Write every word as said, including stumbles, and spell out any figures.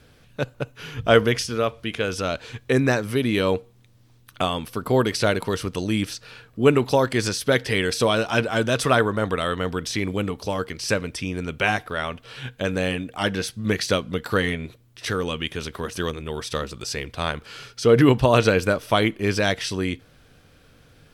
I mixed it up because uh, in that video, um, for Cordick's side, of course, with the Leafs, Wendell Clark is a spectator. So I, I, I that's what I remembered. I remembered seeing Wendell Clark in seventeen in the background, and then I just mixed up McRae and Churla because, of course, they were on the North Stars at the same time. So I do apologize. That fight is actually